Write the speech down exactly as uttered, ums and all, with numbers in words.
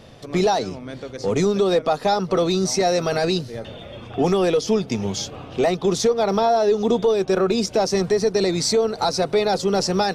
Pilay, oriundo de Paján, provincia de Manabí. Uno de los últimos, la incursión armada de un grupo de terroristas en T C Televisión hace apenas una semana.